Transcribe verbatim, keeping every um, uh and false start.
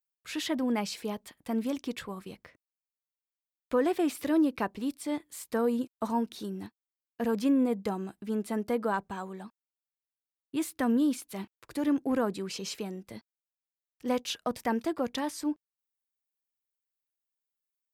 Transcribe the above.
przyszedł na świat ten wielki człowiek. Po lewej stronie kaplicy stoi Ronquin, rodzinny dom Wincentego a Paulo. Jest to miejsce, w którym urodził się święty. Lecz od tamtego czasu